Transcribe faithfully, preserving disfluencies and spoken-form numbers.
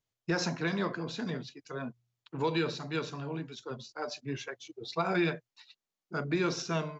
Ja sam krenio kao seniorski trener. Vodio sam, bio sam na olimpijskoj reprezentaciji bivše ex Jugoslavije. Bio sam